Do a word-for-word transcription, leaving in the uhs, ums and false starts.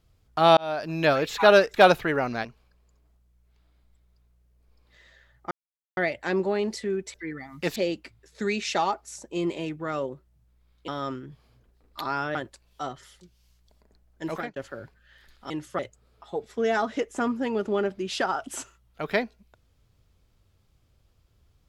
Uh, no, it's got a it's got a three round mag. All right, I'm going to three rounds. If... take three shots in a row. Um, in front of, in okay. front of her, in front. Hopefully, I'll hit something with one of these shots. Okay.